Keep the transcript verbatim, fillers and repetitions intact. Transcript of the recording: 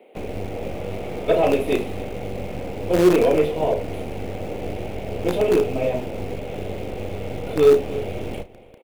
ก็ทำเลยสิก็รู้อยู่ว่าไม่ชอบไม่ชอบหรือทำไมอ่ะคือ